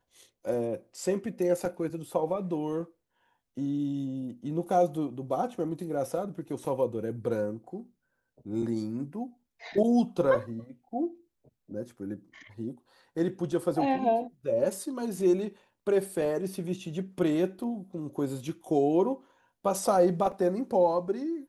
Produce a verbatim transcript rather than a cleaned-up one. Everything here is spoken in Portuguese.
É, sempre tem essa coisa do Salvador. E, e no caso do, do Batman é muito engraçado porque o Salvador é branco, lindo, ultra rico, né? Tipo, ele é rico. Ele podia fazer o que ele Aham. quisesse, mas ele prefere se vestir de preto, com coisas de couro, pra sair batendo em pobre